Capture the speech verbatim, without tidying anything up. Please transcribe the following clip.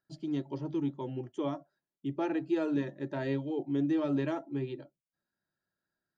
hegazkinek osaturiko multzoa ipar-ekialde eta hego-mendebaldera begira.